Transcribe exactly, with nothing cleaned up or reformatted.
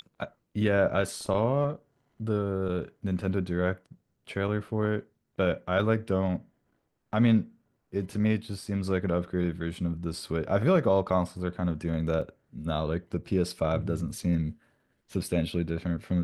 I, yeah, I saw the Nintendo Direct trailer for it, but I like don't. I mean, it to me it just seems like an upgraded version of the Switch. I feel like all consoles are kind of doing that now. Like the P S five doesn't seem substantially different from